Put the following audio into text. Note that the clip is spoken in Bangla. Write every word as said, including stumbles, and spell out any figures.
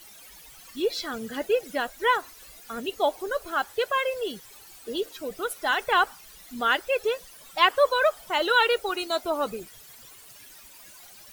কি সাংঘাতিক যাত্রা! আমি কখনো ভাবতে পারিনি এই ছোট স্টার্টআপ মার্কেটে এত বড় খেলোয়াড়ে পরিণত হবে।